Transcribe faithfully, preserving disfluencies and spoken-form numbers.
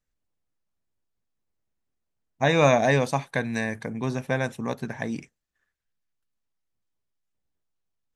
ايوه ايوه صح، كان كان جوزها فعلا في الوقت ده حقيقي.